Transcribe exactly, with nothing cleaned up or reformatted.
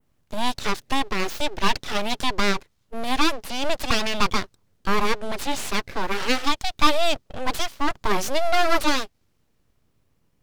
एक हफ्ते बासी ब्रेड खाने के बाद मेरा जी मिचलाने लगा और अब मुझे शक हो रहा है कि कहीं मुझे फूड पॉइजनिंग न हो जाए।